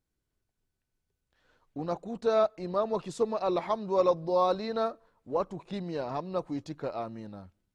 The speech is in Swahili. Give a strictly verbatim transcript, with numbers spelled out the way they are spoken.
unakuta imamu akisoma alhamdu ala dhalina watu kimya hamna kuitika amina.